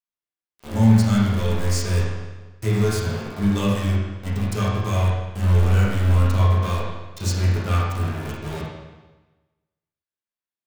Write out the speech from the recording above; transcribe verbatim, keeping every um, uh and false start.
A long time ago, they said, hey, listen, we love you. You can talk about, you know, whatever you want to talk about. Just leave the doctor in the room.